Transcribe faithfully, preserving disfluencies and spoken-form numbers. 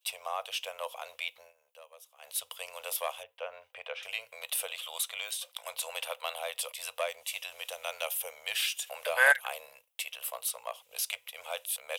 thematisch dann auch anbieten, da was reinzubringen. Und das war halt dann Peter Schilling mit völlig losgelöst. Und somit hat man halt diese beiden Titel miteinander vermischt, um da halt einen Titel von zu machen. Es gibt eben halt